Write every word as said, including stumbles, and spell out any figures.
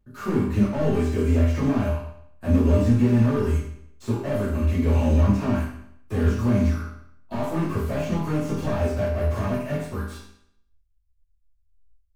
Your crew can always go the extra mile, and the ones who get in early, so everyone can go home on time. There's Grainger, offering professional-grade supplies backed by product experts.